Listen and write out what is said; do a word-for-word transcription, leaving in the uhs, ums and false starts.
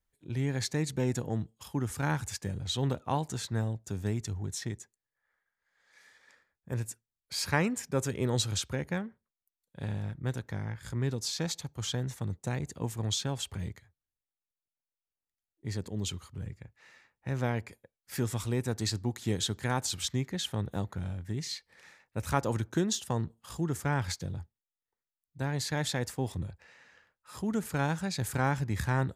leren steeds beter om goede vragen te stellen, zonder al te snel te weten hoe het zit. En het schijnt dat we in onze gesprekken uh, met elkaar gemiddeld zestig procent van de tijd over onszelf spreken. Is het onderzoek gebleken. He, waar ik veel van geleerd heb, is het boekje Socrates op sneakers van Elke Wiss. Dat gaat over de kunst van goede vragen stellen. Daarin schrijft zij het volgende. Goede vragen zijn vragen die gaan